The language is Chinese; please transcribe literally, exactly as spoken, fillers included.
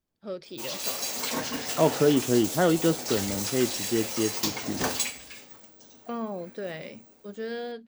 合体的。哦，可以可以，它有一个水门可以直接接出去。哦，对，我觉得